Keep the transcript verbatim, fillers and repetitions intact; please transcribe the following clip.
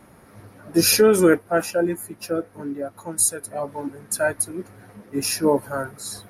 The shows were partially featured on their concept album entitled "A Show of Hands".